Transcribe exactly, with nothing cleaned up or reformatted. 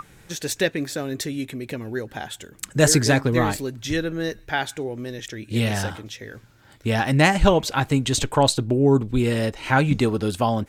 just a stepping stone until you can become a real pastor. That's there, exactly there's right. There's legitimate pastoral ministry in yeah. the second chair. Yeah, and that helps, I think, just across the board with how you deal with those volunteers.